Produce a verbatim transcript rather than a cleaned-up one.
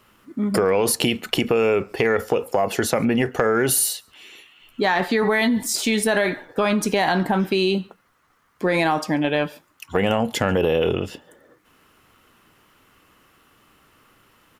Mm-hmm. Girls, keep keep a pair of flip-flops or something in your purse. Yeah, if you're wearing shoes that are going to get uncomfy, bring an alternative. Bring an alternative.